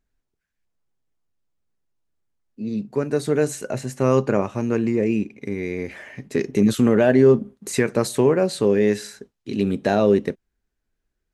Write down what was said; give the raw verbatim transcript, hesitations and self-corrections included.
¿Y cuántas horas has estado trabajando al día ahí? Eh, ¿te- ¿tienes un horario, ciertas horas o es ilimitado y te...